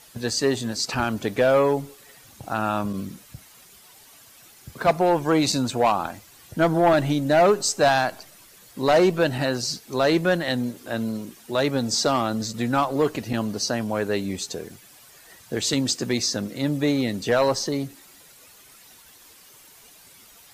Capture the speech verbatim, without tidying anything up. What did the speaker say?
the decision it's time to go. Um, a couple of reasons why. Number one, he notes that Laban has Laban and, and Laban's sons do not look at him the same way they used to. There seems to be some envy and jealousy.